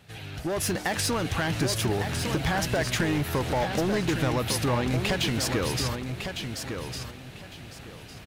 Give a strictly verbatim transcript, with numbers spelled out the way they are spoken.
While it's an excellent practice tool, the pass-back training football only develops throwing and catching skills.